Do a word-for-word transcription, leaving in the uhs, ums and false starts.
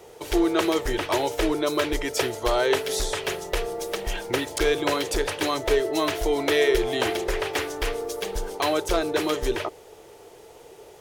Funa amavili, awafuna ama-negative vibes. Ngicela ungangitext ungangibheki ungangifoneli. Awathanda amavili.